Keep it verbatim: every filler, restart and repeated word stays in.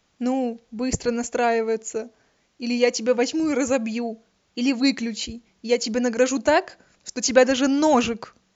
Ну, быстро настраивается. Или я тебя возьму и разобью. Или выключи. Я тебя награжу так, что тебя даже ножик